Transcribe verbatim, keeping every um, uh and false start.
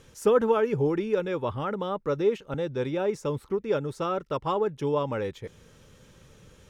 સઢવાળી હોડી અને વહાણમાં પ્રદેશ અને દરિયાઈ સંસ્કૃતિ અનુસાર તફાવત જોવા મળે છે.